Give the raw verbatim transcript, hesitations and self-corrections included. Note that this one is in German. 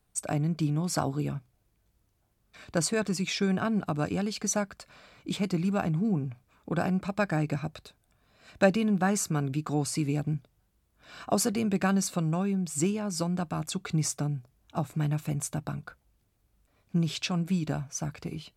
einen Dinosaurier. Das hörte sich schön an, aber ehrlich gesagt, ich hätte lieber ein Huhn oder einen Papagei gehabt. Bei denen weiß man, wie groß sie werden. Außerdem begann es von neuem sehr sonderbar zu knistern auf meiner Fensterbank. »Nicht schon wieder«, sagte ich.